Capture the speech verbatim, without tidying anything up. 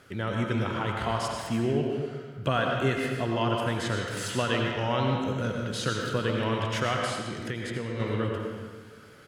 you know, even the high cost of fuel. But if a lot of things started flooding on, uh, started flooding onto trucks, things going on the road.